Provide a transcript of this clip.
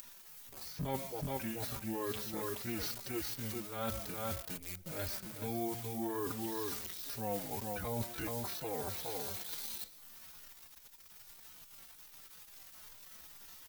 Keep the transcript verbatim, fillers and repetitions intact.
Some of these words exist in Latin as known words from a Celtic source.